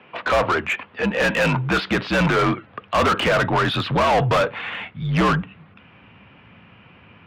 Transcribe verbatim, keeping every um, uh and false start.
coverage, and, and, and this gets into other categories as well, but you're